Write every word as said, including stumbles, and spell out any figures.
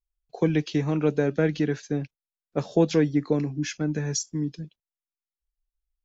کل کیهان را در بر گرفته و خود را یگان و هوشمند هستی می‌دانیم.